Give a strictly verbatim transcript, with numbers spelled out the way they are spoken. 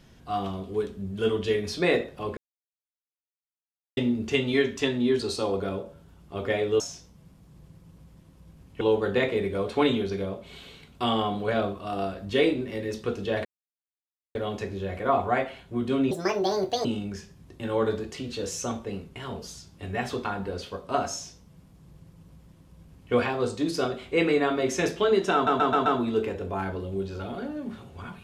um, with little Jaden Smith. Okay, in ten years, ten years or so ago. Okay, a little, a little over a decade ago, twenty years ago. Um, we have uh, Jaden and it's put the jacket on, take the jacket off. Right? We're doing these mundane things in order to teach us something else, and that's what God does for us. He'll have us do something. It may not make sense. Plenty of time, time, time we look at the Bible and we're just like, oh, why are we